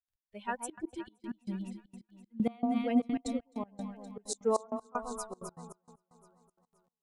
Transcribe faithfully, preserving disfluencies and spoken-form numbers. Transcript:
They had secret to eat. Then they went into a corner with straw and cotton swirls.